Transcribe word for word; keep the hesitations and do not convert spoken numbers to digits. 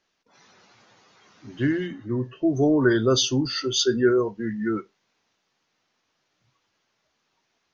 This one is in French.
Du nous trouvons les Lasouche, seigneurs du lieu.